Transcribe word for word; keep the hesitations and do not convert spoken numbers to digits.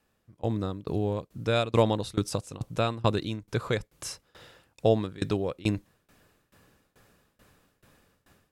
omnämnd, och där drar man då slutsatsen att den hade inte skett om vi då inte